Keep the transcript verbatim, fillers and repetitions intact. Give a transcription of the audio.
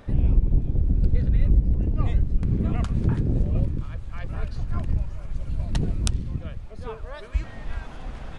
Isn't it? No. No. I, I think so. Good. So, right.